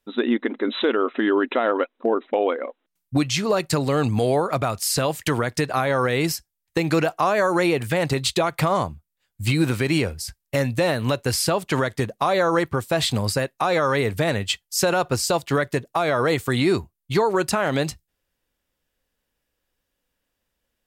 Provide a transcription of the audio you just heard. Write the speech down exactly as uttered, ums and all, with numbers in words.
that you can consider for your retirement portfolio. Would you like to learn more about self-directed I R As? Then go to I R A advantage dot com, view the videos, and then let the self-directed I R A professionals at I R A Advantage set up a self-directed I R A for you, your retirement,